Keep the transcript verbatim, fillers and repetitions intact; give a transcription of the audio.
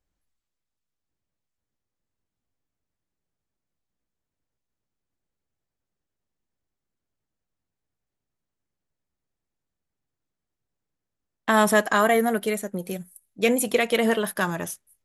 Ah, o sea, ahora ya no lo quieres admitir. Ya ni siquiera quieres ver las cámaras.